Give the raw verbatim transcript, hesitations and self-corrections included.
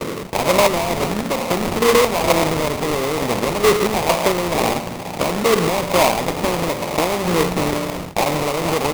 அதனால ரொம்ப கண்ட்ரோலே வாழ வேண்டிய இடத்துல இந்த ஜெனரேஷன் ஆட்கள் ரொம்ப மோசம். அடுத்தவங்களை கோபம் வச்சு அவங்களை வந்து